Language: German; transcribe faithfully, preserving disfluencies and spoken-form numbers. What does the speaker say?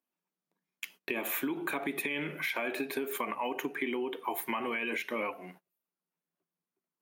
Der Flugkapitän schaltete von Autopilot auf manuelle Steuerung.